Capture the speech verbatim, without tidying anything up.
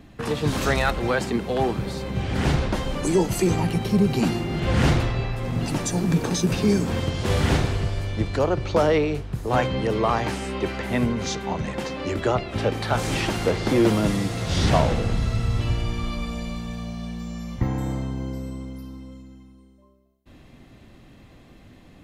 Mission to bring out the West in all of us. We all feel like a kid again. And it's all because of you. You've got to play like your life depends on it. You've got to touch the human soul.